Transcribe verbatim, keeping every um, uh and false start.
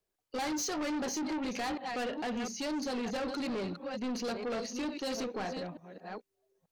L'any següent va ser publicat per Edicions Eliseu Climent, dins la col·lecció tres i quatre.